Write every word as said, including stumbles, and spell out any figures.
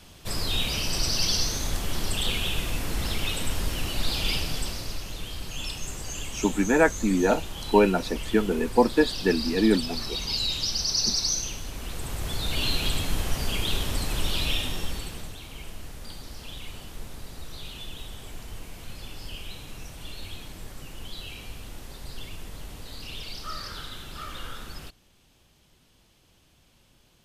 Su primera actividad fue en la sección de deportes del diario El Mundo.